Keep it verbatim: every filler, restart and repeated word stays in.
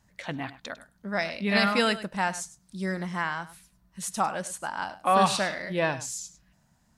connector. Right. You know? And I feel like the past year and a half has taught us that, oh, for sure. Yes.